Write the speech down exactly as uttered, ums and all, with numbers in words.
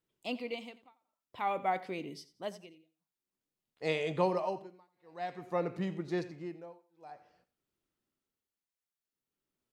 Anchored in hip-hop, powered by creators. Let's get it. And go to open mic and rap in front of people just to get noticed. Like,